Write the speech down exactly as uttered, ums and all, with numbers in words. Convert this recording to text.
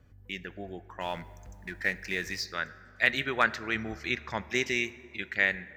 in the Google Chrome, you can clear this one. And if you want to remove it completely, you can